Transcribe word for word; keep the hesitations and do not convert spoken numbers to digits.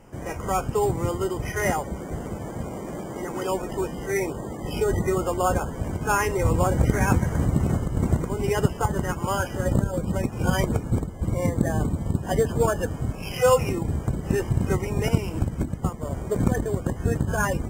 that crossed over a little trail, and it went over to a stream. It showed that there was a lot of sign there, a lot of traffic. On the other side of that marsh right now, it's right behind me. And uh, I just wanted to show you this, the remains of a, looks like it was a good-sized